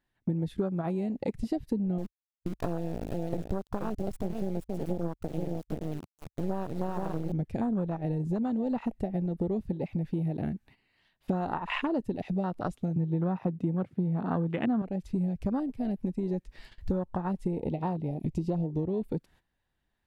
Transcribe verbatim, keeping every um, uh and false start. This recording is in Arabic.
من مشروع معين اكتشفت إنه التوقعات أصلاً كانت غير واقعية، لا لا على المكان ولا على الزمن ولا حتى عن الظروف اللي إحنا فيها الآن. فحالة الإحباط أصلاً اللي الواحد يمر فيها أو اللي أنا مريت فيها كمان كانت نتيجة توقعاتي العالية اتجاه الظروف